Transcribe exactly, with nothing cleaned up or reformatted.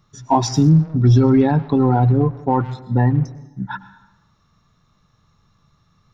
Austin, Brazoria, Colorado, Fort Bend,